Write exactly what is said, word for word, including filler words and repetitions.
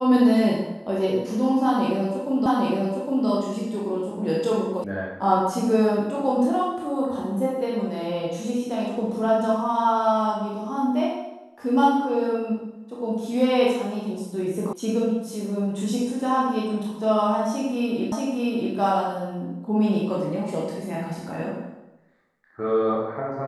그러면은 어 이제 부동산 얘기에서 쪼끔 더 얘기에서 쪼끔 더 주식 쪽으로 쪼끔 여쭤볼 거 네. 아 지금 쪼금 트럼프 관세 때문에 주식 시장이 쪼끔 불안정하기도 한데 그만큼 쪼끔 기회의 장이 될 수도 있을 것 지금 지금 주식 투자하기에 좀 적절한 시기일 시기일까라는 고민이 있거든요. 혹시 어떻게 생각하실까요? 그 항상